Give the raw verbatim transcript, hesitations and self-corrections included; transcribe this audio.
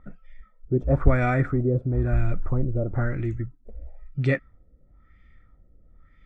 Which, F Y I, three D S made a point that apparently we get